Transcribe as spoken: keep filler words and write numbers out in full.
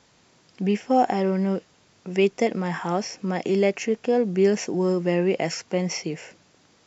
before I renovated my house my electrical bills were very expensive